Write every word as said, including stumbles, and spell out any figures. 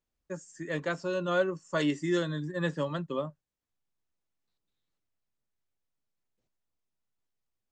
si- en caso de no haber fallecido en, el- en ese momento, ¿va?